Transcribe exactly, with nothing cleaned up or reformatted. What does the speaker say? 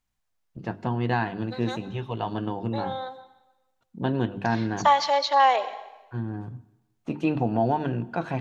จับต้องไม่ได้มันคืออือฮึสิ่งที่คนเรามโนขึ้นอืมามมันเหมือนกันนะใช่ใช่ใช่อ่าจริงๆผมมองว่ามันก็คล้าย